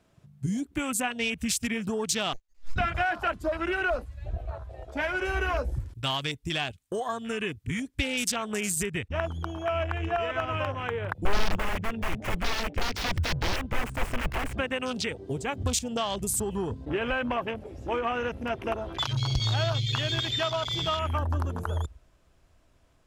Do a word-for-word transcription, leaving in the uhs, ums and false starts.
Büyük bir özenle yetiştirildi ocağa. Arkadaşlar çeviriyoruz. Çeviriyoruz. Davetliler o anları büyük bir heyecanla izledi. Gel dünyayı yağlamayı. Uğur Bardın Bey Kübra Erkaç'ta doğum pastasını kesmeden önce ocak başında aldı soluğu. Yerleyin bakayım. Koy Hazrettin etlere. Evet, yeni bir kebapçı daha katıldı bize.